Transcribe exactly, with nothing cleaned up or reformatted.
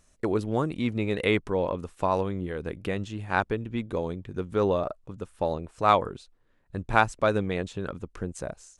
It was one evening in April of the following year that Genji happened to be going to the villa of the falling flowers, and passed by the mansion of the princess.